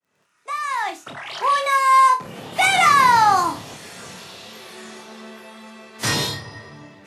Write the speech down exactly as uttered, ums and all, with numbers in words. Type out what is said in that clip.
dos, uno, ¡cero!